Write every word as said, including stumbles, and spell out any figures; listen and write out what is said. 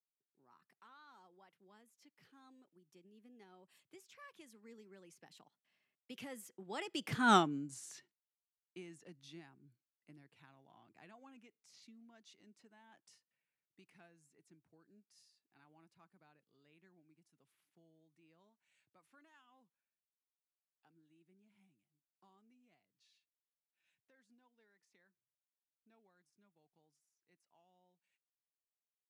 rock. Ah, what was to come, we didn't even know. This track is really, really special because what it becomes is a gem in their catalog. I don't want to get too much into that because it's important, and I want to talk about it later when we get to the full deal. But for now, I'm leaving you hanging on the edge. There's no lyrics here, no words, no vocals. It's all